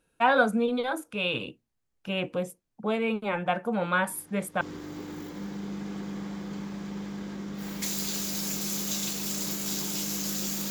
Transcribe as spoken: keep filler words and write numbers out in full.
a los niños que, que pues pueden andar como más destapados.